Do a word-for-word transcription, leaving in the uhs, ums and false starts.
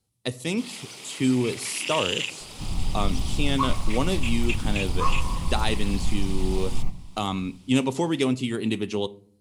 I think to start, um, can one of you kind of dive into, um, you know, before we go into your individual